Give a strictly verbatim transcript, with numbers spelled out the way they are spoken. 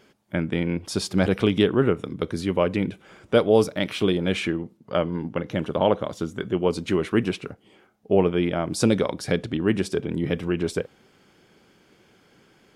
and then systematically get rid of them, because you've identified that was actually an issue um, when it came to the Holocaust, is that there was a Jewish register. All of the um, synagogues had to be registered, and you had to register.